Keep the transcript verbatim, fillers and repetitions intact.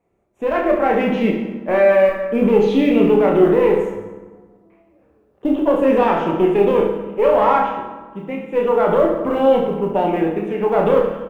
Será que é para a gente é, investir num jogador desse? O que, que vocês acham, torcedor? Eu acho que tem que ser jogador pronto para o Palmeiras, tem que ser jogador